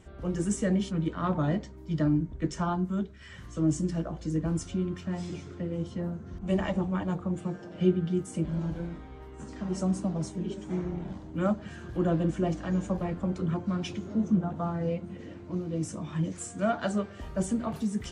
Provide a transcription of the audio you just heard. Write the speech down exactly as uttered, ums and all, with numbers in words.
Und es ist ja nicht nur die Arbeit, die dann getan wird, sondern es sind halt auch diese ganz vielen kleinen Gespräche. Wenn einfach mal einer kommt und fragt, hey, wie geht's dir gerade? Kann ich sonst noch was für dich tun? Ne? Oder wenn vielleicht einer vorbeikommt und hat mal ein Stück Kuchen dabei und du denkst, oh jetzt, ne? Also das sind auch diese